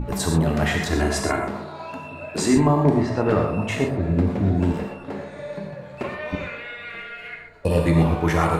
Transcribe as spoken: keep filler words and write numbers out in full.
co měl naše cenné strany. Zima mu vystavila účet v nutných, které by mohl požádat